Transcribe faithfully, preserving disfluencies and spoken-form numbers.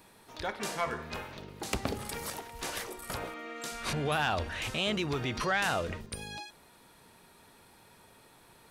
Duck and cover. Wow, Andy would be proud.